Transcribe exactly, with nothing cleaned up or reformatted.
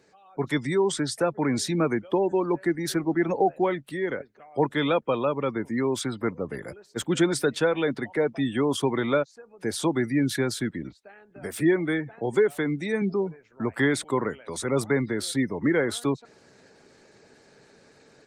Porque Dios está por encima de todo lo que dice el gobierno o cualquiera, porque la palabra de Dios es verdadera. Escuchen esta charla entre Katy y yo sobre la desobediencia civil. Defiende o defendiendo lo que es correcto. Serás bendecido. Mira esto.